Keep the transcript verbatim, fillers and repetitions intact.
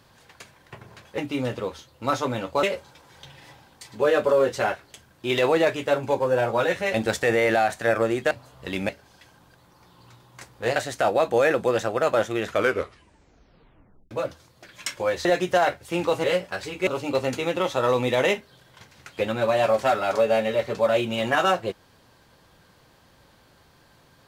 centímetros, más o menos. Voy a aprovechar y le voy a quitar un poco de largo al eje. Entonces este de las tres rueditas, el inme... ¿Ves? Está guapo, ¿eh? Lo puedo asegurar para subir escaleras. Bueno, pues voy a quitar cinco centímetros, así que otros cinco centímetros, ahora lo miraré. Que no me vaya a rozar la rueda en el eje por ahí ni en nada. Que...